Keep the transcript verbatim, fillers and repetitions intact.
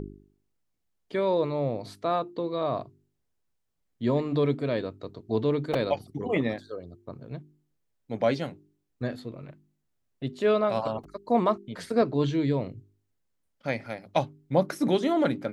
今日のスタートがよんドルくらいだったと、ごドルくらいだったところがはちドルになったんだよね。もう倍じゃん。ね、そうだね。一応なんか、過去マックスがごじゅうよん。はいはい。あ、マックスごじゅうよんまでいった